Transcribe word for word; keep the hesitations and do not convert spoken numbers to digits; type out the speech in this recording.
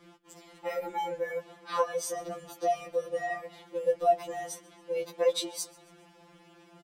I remember how I sat on the table there in the darkness with patches.